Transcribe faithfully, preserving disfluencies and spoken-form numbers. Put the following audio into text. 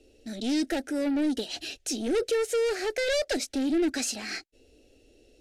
の龍角をもいで治療競争を図ろうとしているのかしら。